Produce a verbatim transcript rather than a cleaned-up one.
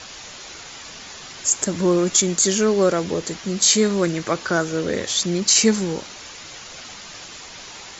С тобой очень тяжело работать, ничего не показываешь, ничего.